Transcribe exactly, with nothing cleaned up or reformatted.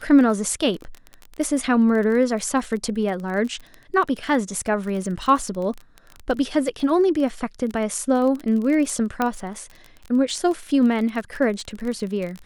criminals escape. This is how murderers are suffered to be at large, not because discovery is impossible, but because it can only be effected by a slow and wearisome process in which so few men have courage to persevere.